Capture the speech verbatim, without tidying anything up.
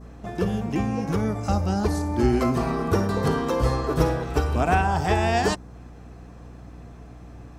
Neither of us do. But I have